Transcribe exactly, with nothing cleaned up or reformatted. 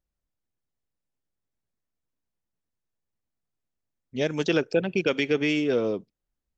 यार मुझे लगता है ना कि कभी कभी